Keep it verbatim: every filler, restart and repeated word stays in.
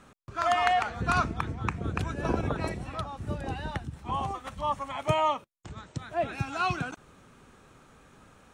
نتواصل مع بعض.